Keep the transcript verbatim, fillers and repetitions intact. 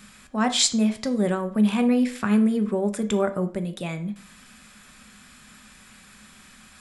Watch sniffed a little when Henry finally rolled the door open again.